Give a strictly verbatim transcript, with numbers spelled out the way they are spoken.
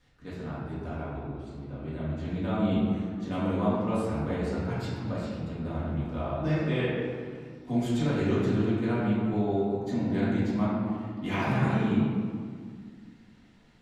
그래서는 안 된다라고 보고 있습니다. 왜냐하면 정의당이 지난번에 원 플러스 한가에서 같이 통과시킨 정당 아닙니까? 네. 근데 공수처가 여러 제도적 결함이 있고 걱정은 되는 게 있지만 야당이